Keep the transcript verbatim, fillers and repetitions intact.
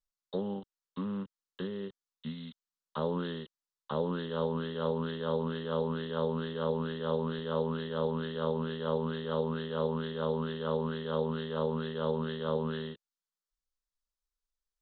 O, U, E, I, aue, aue, aue, aue, aue, aue, aue, aue, aue, aue, aue, aue, aue, aue, aue, aue, aue, aue, aue, aue, aue.